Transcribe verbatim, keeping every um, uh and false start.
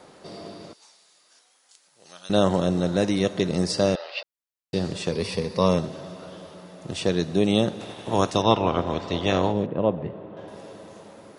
ومعناه أن الذي يقي الإنسان من شر الشيطان من شر الدنيا هو تضرعه والتجاهه لربه.